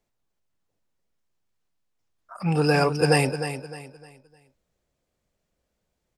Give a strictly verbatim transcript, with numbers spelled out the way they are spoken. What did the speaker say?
الحمد لله يا رب دايما.